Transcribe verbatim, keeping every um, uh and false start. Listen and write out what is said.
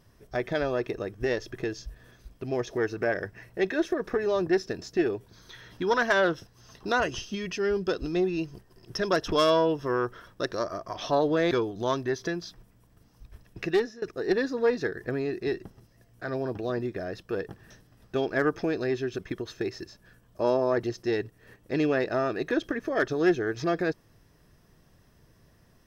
I kind of like it like this because the more squares the better. And it goes for a pretty long distance too. You want to have not a huge room, but maybe ten by twelve or like a, a hallway, go long distance. It is, it is a laser. I mean, it, it, I don't want to blind you guys, but don't ever point lasers at people's faces. Oh, I just did. Anyway, um, it goes pretty far. It's a laser. It's not going to...